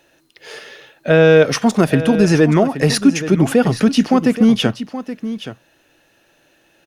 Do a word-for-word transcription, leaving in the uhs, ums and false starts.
Heu, je pense qu'on a fait le tour des événements. Est-ce que tu peux nous faire un petit point technique?